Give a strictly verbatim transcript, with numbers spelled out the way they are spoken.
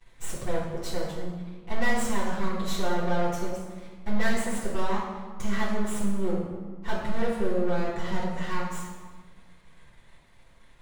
support the children, and nice to have a home to show our relatives, and nicest of all, to have them see you, how beautiful you are at the head of the house.